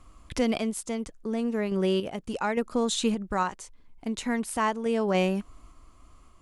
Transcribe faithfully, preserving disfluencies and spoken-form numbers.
an instant lingeringly at the articles she had brought, and turned sadly away.